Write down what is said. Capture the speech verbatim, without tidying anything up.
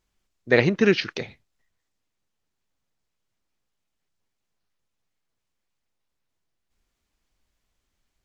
내가 힌트를 줄게.